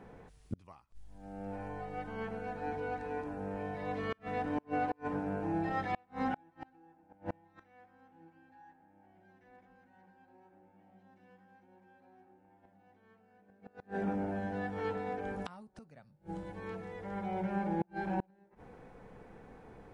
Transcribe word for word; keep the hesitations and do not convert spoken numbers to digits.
два. Autogram.